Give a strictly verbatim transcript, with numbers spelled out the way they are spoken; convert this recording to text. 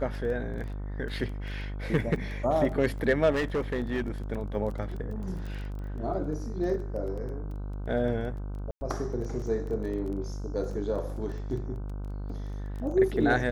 café, né? Ficou extremamente ofendido se tu não tomou café. Não, é desse jeito, cara. É... Uhum. Eu passei por esses aí também, uns lugares que eu já fui. Mas, enfim, é que na